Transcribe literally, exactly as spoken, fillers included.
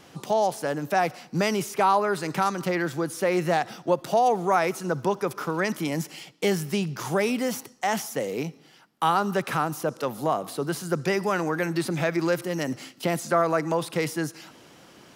Paul said. In fact, many scholars and commentators would say that what Paul writes in the book of Corinthians is the greatest essay on the concept of love. So this is a big one, and we're gonna do some heavy lifting, and chances are, like most cases,